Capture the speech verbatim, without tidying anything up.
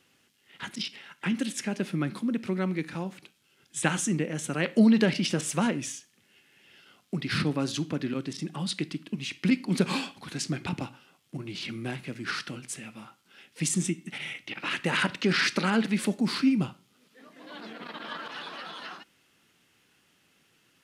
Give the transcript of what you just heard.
Hat sich Eintrittskarte für mein Comedy-Programm gekauft, saß in der ersten Reihe, ohne dass ich das weiß. Und die Show war super, die Leute sind ausgetickt und ich blicke und sage, oh Gott, das ist mein Papa. Und ich merke, wie stolz er war. Wissen Sie, der, war, der hat gestrahlt wie Fukushima.